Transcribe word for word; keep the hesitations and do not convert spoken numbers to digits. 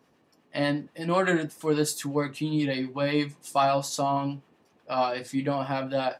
And in order for this to work, you need a WAV file song. Uh, if you don't have that,